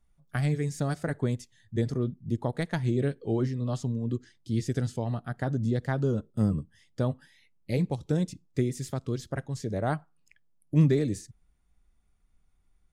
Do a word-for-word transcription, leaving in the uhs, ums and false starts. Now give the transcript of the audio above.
A reinvenção é frequente dentro de qualquer carreira hoje no nosso mundo que se transforma a cada dia, a cada ano. Então, é importante ter esses fatores para considerar. Um deles